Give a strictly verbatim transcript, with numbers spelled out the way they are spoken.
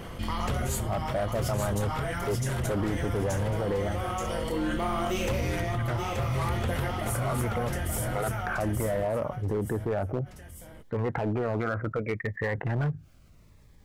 आप पैसा कमाने के ड्यूटी पे जाना ही पड़ेगा। अभी तो बड़ा थक गया यार ड्यूटी से आके। तुम भी थक गए होगे वैसे तो ड्यूटी से आके, है ना।